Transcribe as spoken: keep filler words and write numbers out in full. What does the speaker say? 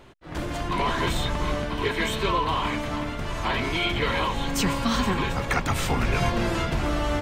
Marcus, if you're still alive, I need your help. It's your father. I've got to find him.